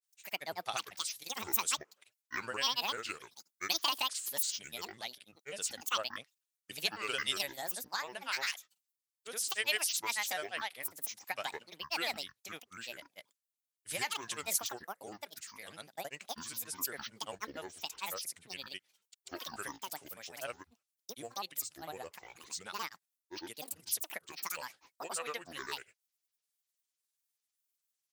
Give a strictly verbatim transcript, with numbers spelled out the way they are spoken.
If you have to do this for a goal, let me try on the lake. Use this description of the fantastic community. That's what we're going to do. You want to just one of the problems now. Get into the script time. What's we doing today?